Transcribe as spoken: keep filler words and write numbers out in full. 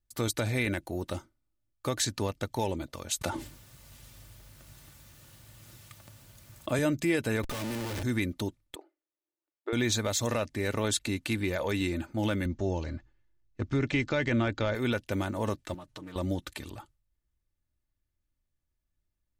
kahdestoista heinäkuuta kaksituhattakolmetoista. Ajan tietä, joka on minulle hyvin tuttu. Pölisevä soratie roiskii kiviä ojiin molemmin puolin ja pyrkii kaiken aikaa yllättämään odottamattomilla mutkilla.